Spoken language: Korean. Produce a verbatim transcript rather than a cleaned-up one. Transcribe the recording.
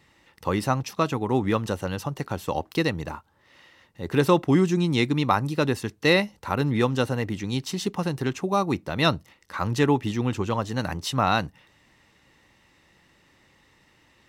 더 이상 추가적으로 위험자산을 선택할 수 없게 됩니다. 그래서 보유 중인 예금이 만기가 됐을 때 다른 위험자산의 비중이 칠십 퍼센트를 초과하고 있다면 강제로 비중을 조정하지는 않지만